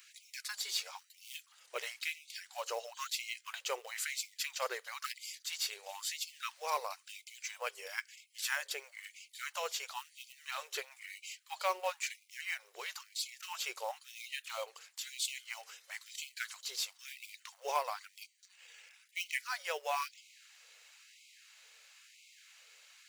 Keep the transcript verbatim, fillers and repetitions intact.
支持嘅行業，我哋已經提過咗好多次，我哋將會非常清楚地表達支持俄羅斯侵略烏克蘭係叫做乜嘢。而且正如佢多次講過咁樣，正如國家安全委員會同時多次講過一樣，只需要美國繼續支持烏克蘭入面。袁景克又話。